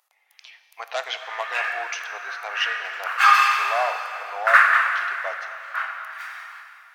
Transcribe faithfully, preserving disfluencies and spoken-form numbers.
Мы также помогаем улучшить водоснабжение на Токелау, Вануату и Кирибати.